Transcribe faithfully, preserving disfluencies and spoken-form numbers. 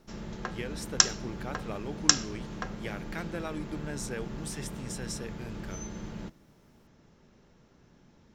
El stătea culcat la locul lui, iar candela lui Dumnezeu nu se stinsese încă.